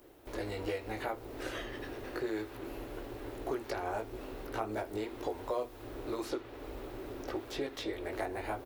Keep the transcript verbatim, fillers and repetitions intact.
ใจเย็นๆนะครับคือคุณจ๋าทำแบบนี้ผมก็รู้สึกถูกเชื่อเฉือนเหมือนกันนะครับ